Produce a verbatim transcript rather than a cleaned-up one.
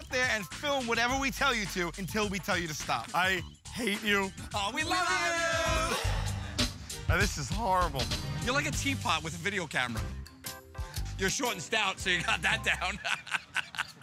there and film whatever we tell you to until we tell you to stop. I hate you. Oh, we, we love, love you. you. Now, this is horrible. You're like a teapot with a video camera. You're short and stout, so you got that down.